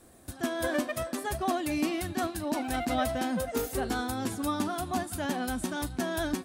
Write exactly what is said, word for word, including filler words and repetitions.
Să colindăm lumea toată, să las mamă să las tată.